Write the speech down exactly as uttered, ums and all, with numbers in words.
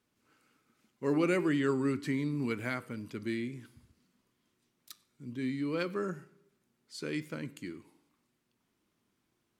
or whatever your routine would happen to be, do you ever say thank you?